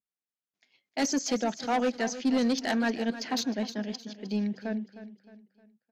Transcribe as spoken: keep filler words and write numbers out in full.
Es ist jedoch traurig, dass viele nicht einmal ihre Taschenrechner richtig bedienen können.